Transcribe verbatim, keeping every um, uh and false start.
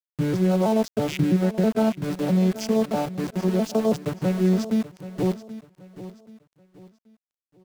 Nézni a választási üvegedet, nézni a népszavát, nézni, hogy a szavaztak megnézni, ott